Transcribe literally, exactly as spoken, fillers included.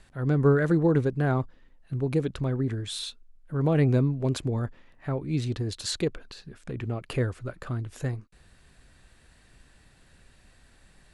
I remember every word of it now, and will give it to my readers, reminding them, once more, how easy it is to skip it if they do not care for that kind of thing.